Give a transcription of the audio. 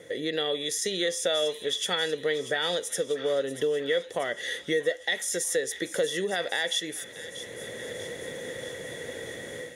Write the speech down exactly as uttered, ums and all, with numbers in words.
You know, you see yourself as trying to bring balance to the world and doing your part. You're the exorcist because you have actually...